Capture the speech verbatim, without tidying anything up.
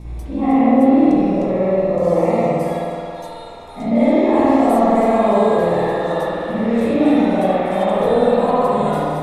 He had no reason for her to go away. And then I saw her all over that book, and her feelings about her all over all of them.